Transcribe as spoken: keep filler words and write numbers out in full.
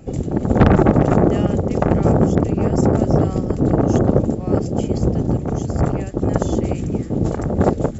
Да, ты прав, что я сказала то, что у вас чисто дружеские отношения.